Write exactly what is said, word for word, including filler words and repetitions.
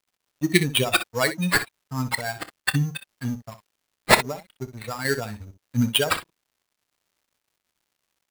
You can adjust brightness, contrast, hue, and color. Select the desired item and adjust